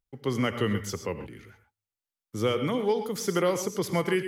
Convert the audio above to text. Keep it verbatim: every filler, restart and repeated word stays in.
познакомиться поближе. Заодно Волков собирался посмотреть